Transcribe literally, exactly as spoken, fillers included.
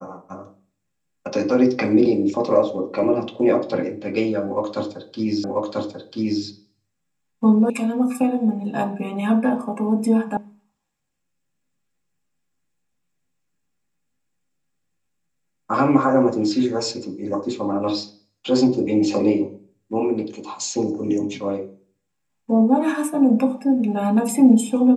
آه، هتقدري تكملي من فترة أطول، كمان هتكوني أكتر إنتاجية وأكتر تركيز وأكتر تركيز. والله كلامك فعلا من القلب، يعني هبدأ الخطوات دي واحدة. أهم حاجة ما تنسيش بس تبقي لطيفة مع نفسك، مش لازم تبقي مثالية، المهم إنك تتحسني كل يوم شوية. والله أنا حاسة إن الضغط النفسي من الشغل